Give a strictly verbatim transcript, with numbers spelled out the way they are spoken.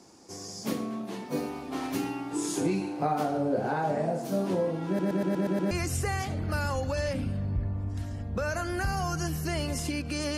Sweetheart, I asked no more. He sent my way, but I know the things he gives.